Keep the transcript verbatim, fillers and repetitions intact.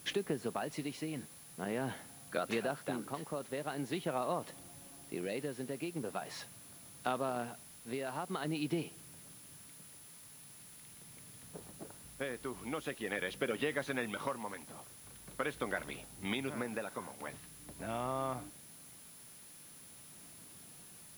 Stücke, sobald sie dich sehen. Naja, Gott wir dachten, verdammt. Concord wäre ein sicherer Ort. Die Raider sind der Gegenbeweis. Aber wir haben eine Idee. Eh, tú, no sé quién eres, pero llegas en el mejor momento. Preston Garvey, Minutemen de la Commonwealth. No.